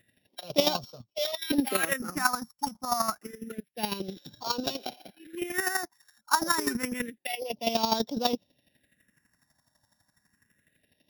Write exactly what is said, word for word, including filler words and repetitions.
And, and God is jealous people in this um, comment here. I'm not even going to say what they are because I